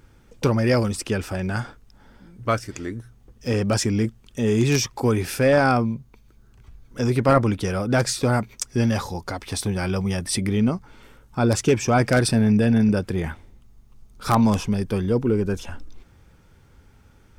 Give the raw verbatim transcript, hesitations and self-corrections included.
Τρομερή αγωνιστική Α1. Basket League. Ε, Basket League. Ε, ίσως κορυφαία εδώ και πάρα πολύ καιρό. Εντάξει, τώρα δεν έχω κάποια στο μυαλό μου για να τη συγκρίνω. Αλλά σκέψου, ΑΕΚ Άρης ενενήντα ένα ενενήντα τρία. Χαμός με το Λιόπουλο και τέτοια.